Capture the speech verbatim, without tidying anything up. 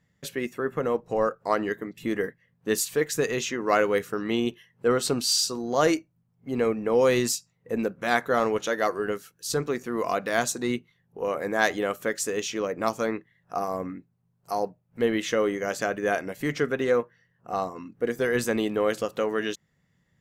U S B three point oh port on your computer. This fixed the issue right away for me. There was some slight, you know, noise in the background, which I got rid of simply through Audacity. Well, and that, you know, fixed the issue like nothing. Um, I'll maybe show you guys how to do that in a future video. Um, but if there is any noise left over, just